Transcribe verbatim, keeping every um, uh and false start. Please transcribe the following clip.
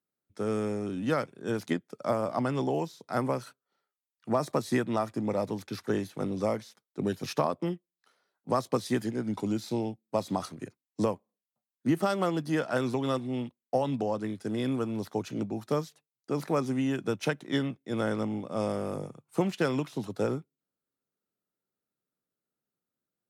Äh, ja, es geht äh, am Ende los, einfach, was passiert nach dem Beratungsgespräch, wenn du sagst, du möchtest starten, was passiert hinter den Kulissen, was machen wir. So, wir vereinbaren mit dir einen sogenannten Onboarding-Termin, wenn du das Coaching gebucht hast. Das ist quasi wie der Check-in in einem äh, fünf Sterne Luxushotel.